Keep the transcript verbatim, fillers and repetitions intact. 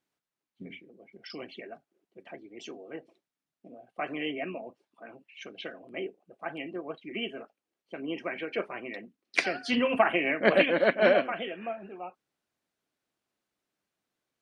就是我是书上写的，就他以为是我的那个发行人严某好像说的事儿，我没有。那发行人对我举例子了，像民营出版社这发行人，像金钟发行人，我这个发行人嘛，对吧？